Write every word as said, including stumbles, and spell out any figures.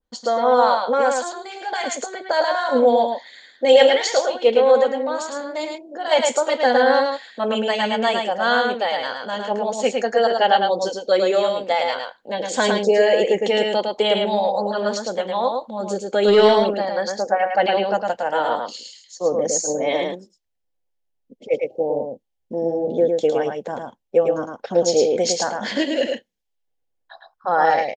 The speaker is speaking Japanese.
人は、まあ、さんねんぐらい勤めたら、もう、ね、辞める人多いけど、でも、まあ、さんねんぐらい勤めたら、ま、みんな辞めないかなみたいな。なんかもうせっかくだからもうずっといようみたいな。なんか産休、育休取って、もう女の人でも、もうずっといようみたいな人がやっぱり多かったから、そうですね。結構、うん、勇気湧いたような感じでした。はい。